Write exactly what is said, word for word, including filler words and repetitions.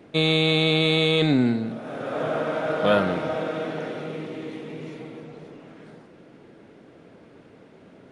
آمين.